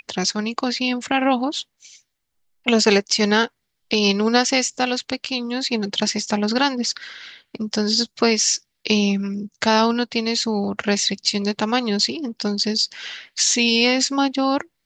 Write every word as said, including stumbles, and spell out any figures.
ultrasónicos y infrarrojos. Los selecciona en una cesta los pequeños y en otra cesta los grandes. Entonces, pues em, cada uno tiene su restricción de tamaño, ¿sí? Entonces, si es mayor,